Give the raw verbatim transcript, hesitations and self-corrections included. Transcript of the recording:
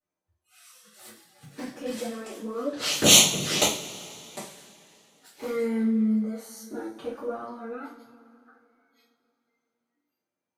Okay, generate mode. And this might take a while or not.